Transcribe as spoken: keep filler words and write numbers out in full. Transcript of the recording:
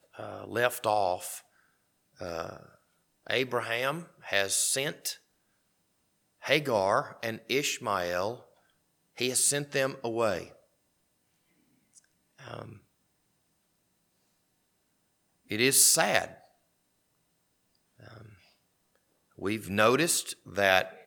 uh, left off, uh, Abraham has sent Hagar and Ishmael. He has sent them away. Um, it is sad. Um, we've noticed that